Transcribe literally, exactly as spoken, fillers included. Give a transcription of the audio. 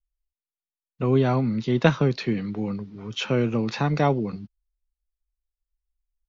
老友唔記得去屯門湖翠路參加活